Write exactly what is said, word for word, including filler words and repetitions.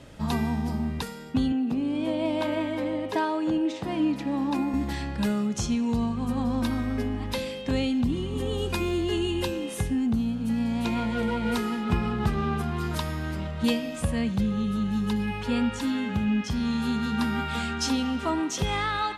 明月倒映水中，勾起我对你的思念。夜色一片静寂，清风悄